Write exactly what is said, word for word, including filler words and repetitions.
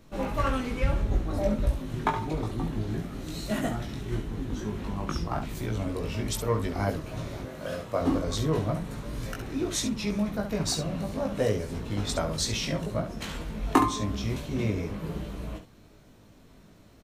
Conforme l'idée? O Ronaldo Schwab fez um elogio extraordinário é, para o Brasil, né? E eu senti muita atenção da plateia, de quem estava assistindo, né? Eu senti que